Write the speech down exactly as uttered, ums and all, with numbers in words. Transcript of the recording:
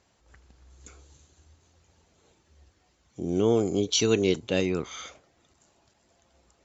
ну ничего не даешь.